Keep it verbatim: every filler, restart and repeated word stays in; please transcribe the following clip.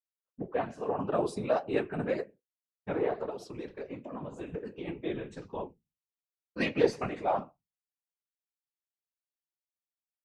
Book answer வாங்குற அவசியம் இல்லை, ஏற்கனவே நிறைய தடவை சொல்லியிருக்கேன். இப்போ நம்ம ஜெட்டுக்கு ஏன் பேர் வச்சிருக்கோம், ரீப்ளேஸ் பண்ணிக்கலாம்.